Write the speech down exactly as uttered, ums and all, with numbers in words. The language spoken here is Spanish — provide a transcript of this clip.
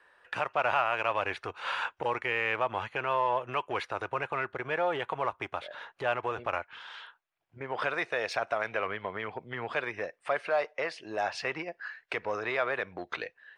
para grabar esto, porque vamos, es que no, no cuesta, te pones con el primero y es como las pipas, ya no puedes parar. Mi mujer dice exactamente lo mismo, mi, mi mujer dice, Firefly es la serie que podría ver en bucle,